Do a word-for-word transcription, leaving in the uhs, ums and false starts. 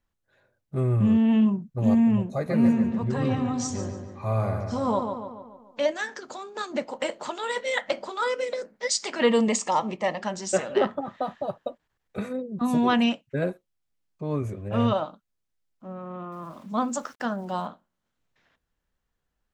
ううん。ん、うのがあって、もう回ん、転寿司うん、わかり夜ですね。ます。はそう。え、なんかこんなんでこ、え、このレベル、え、このレベル出してくれるんですかみたいな感じですよね。い。ほそうですんまに。ね。そうですよね。うん。うん。満足感が